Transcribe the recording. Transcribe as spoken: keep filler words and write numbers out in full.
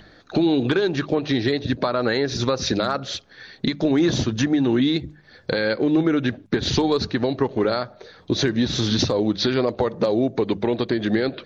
com um grande contingente de paranaenses vacinados e, com isso, diminuir é, o número de pessoas que vão procurar os serviços de saúde, seja na porta da U P A, do pronto atendimento